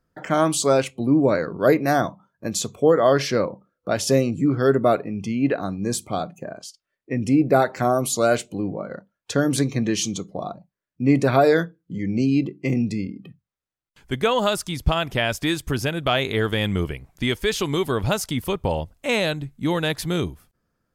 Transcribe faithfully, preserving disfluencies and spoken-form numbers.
com slash Blue Wire right now and support our show by saying you heard about Indeed on this podcast. Indeed.com slash Blue Wire. Terms and conditions apply. Need to hire? You need Indeed. The Go Huskies podcast is presented by Airvan Moving, the official mover of Husky football and your next move.